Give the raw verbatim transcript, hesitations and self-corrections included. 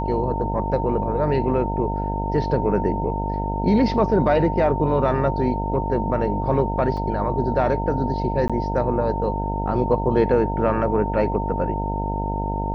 কেউ হয়তো ভর্তা করলে ভালো হবে, আমি এগুলো একটু চেষ্টা করে দেখবো। ইলিশ মাছের বাইরে কি আর কোনো রান্না তুই করতে মানে ভালো পারিস কিনা? আমাকে যদি আরেকটা যদি শিখাই দিস তাহলে হয়তো আমি কখনো এটাও একটু রান্না করে ট্রাই করতে পারি।